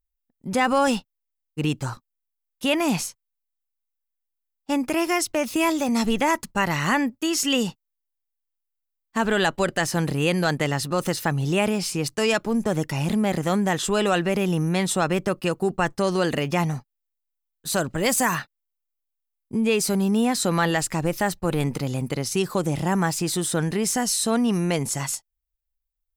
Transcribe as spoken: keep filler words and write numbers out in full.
Ya voy, gritó. ¿Quién es? Entrega especial de Navidad para Aunt Teasley. Abro la puerta sonriendo ante las voces familiares y estoy a punto de caerme redonda al suelo al ver el inmenso abeto que ocupa todo el rellano. ¡Sorpresa! Jason y Nia asoman las cabezas por entre el entresijo de ramas y sus sonrisas son inmensas.